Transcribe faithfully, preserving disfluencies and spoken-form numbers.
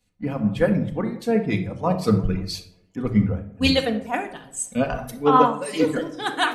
You haven't changed. What are you taking? I'd like some, please. You're looking great. We live in paradise. Yeah. Well, oh. There you go.